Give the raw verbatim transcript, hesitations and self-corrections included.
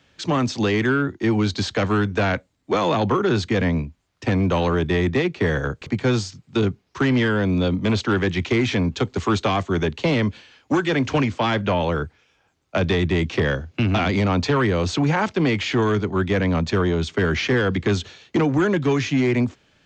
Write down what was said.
Six months later, it was discovered that, well, Alberta is getting ten dollars a day daycare because the Premier and the Minister of Education took the first offer that came. We're getting twenty-five dollars a day daycare mm-hmm. uh, in Ontario. So we have to make sure that we're getting Ontario's fair share because, you know, we're negotiating